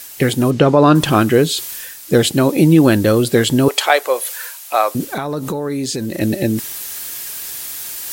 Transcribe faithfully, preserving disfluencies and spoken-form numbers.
There's no double entendres. There's no innuendos. There's no type of uh, allegories and, and, and